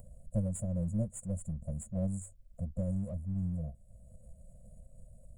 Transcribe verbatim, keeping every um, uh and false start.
Provenzano's next resting place was the Bay of New York.